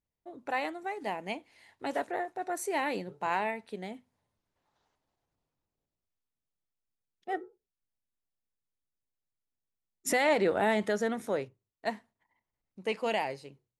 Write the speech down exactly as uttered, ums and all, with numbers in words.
Praia não vai dar, né? Mas dá pra, pra passear, ir no parque, né? É, sério? Ah, então você não foi. Ah, não tem coragem.